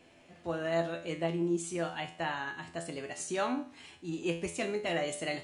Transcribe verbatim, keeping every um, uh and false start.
poder eh, dar inicio a esta, a esta celebración y especialmente agradecer a los